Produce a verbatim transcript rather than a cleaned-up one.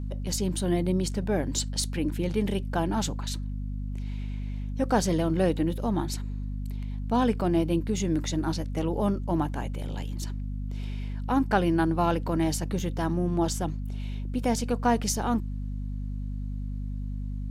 ja Simpsoneiden mister Burns, Springfieldin rikkain asukas. Jokaiselle on löytynyt omansa. Vaalikoneiden kysymyksen asettelu on oma taiteenlajinsa. Ankkalinnan vaalikoneessa kysytään muun muassa, pitäisikö kaikissa ank-